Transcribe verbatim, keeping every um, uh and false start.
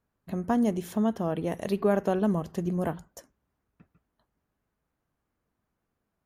Campagna diffamatoria riguardo alla morte di Murat.